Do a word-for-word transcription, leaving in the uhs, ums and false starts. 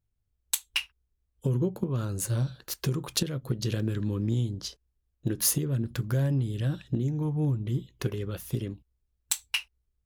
Orw'okubanza titurikukira kugira mirimo mingi, nitusiiba nitugaaniira ninga obundi tureeba firimu.